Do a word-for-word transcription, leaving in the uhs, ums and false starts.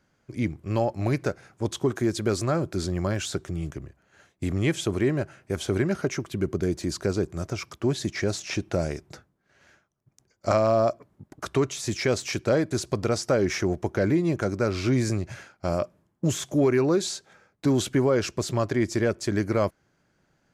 им. Но мы-то, вот сколько я тебя знаю, ты занимаешься книгами. И мне все время, я все время хочу к тебе подойти и сказать: Наташ, кто сейчас читает? А кто сейчас читает из подрастающего поколения, когда жизнь а, ускорилась, ты успеваешь посмотреть ряд телеграф